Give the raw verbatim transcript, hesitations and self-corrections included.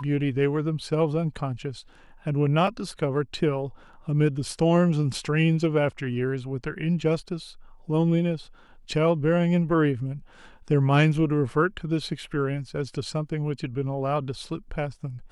beauty they were themselves unconscious and would not discover till, amid the storms and strains of after years, with their injustice, loneliness, childbearing, and bereavement, their minds would revert to this experience as to something which had been allowed to slip past them